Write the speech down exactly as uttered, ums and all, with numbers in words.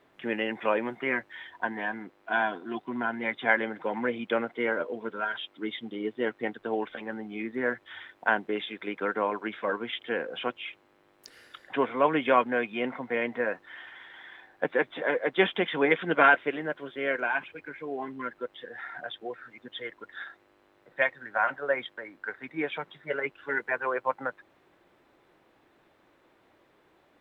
community employment there, and then a uh, local man there, Charlie Montgomery, he done it there over the last recent days there, painted the whole thing in the new there, and basically got it all refurbished uh, as such. So it's a lovely job now again, comparing to, it, it, it just takes away from the bad feeling that was there last week or so on, where it got, uh, I suppose you could say it got effectively vandalised by graffiti or such, if you like, for a better way of putting it.